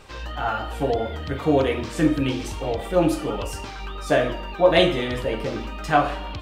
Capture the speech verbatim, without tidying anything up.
uh, for recording symphonies or film scores. So what they do is they can tell